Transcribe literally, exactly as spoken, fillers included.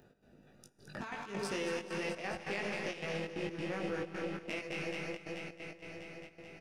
Conscience says that Afghanistan should be remembered as